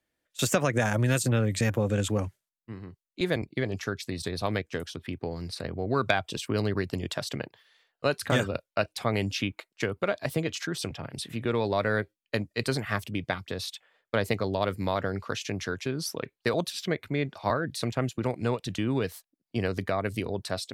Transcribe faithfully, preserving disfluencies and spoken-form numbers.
So stuff like that. I mean, that's another example of it as well. Mm-hmm. Even even in church these days, I'll make jokes with people and say, well, we're Baptist. We only read the New Testament. Well, that's kind yeah. of a, a tongue-in-cheek joke, but I, I think it's true sometimes. If you go to a lot of, and it doesn't have to be Baptist, but I think a lot of modern Christian churches, like the Old Testament can be hard. Sometimes we don't know what to do with, you know, the God of the Old Testament.